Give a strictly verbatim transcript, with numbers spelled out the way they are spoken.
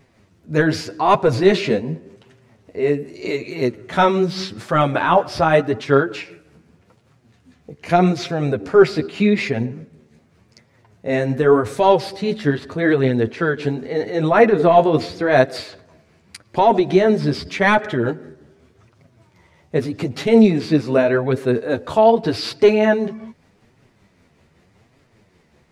there's opposition. It, it, it comes from outside the church. It comes from the persecution. And there were false teachers clearly in the church. And in light of all those threats, Paul begins this chapter as he continues his letter with a, a call to stand